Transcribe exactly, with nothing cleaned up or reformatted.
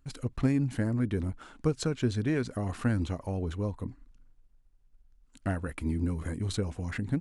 Just a plain family dinner, but such as it is, our friends are always welcome. I reckon you know that yourself, Washington.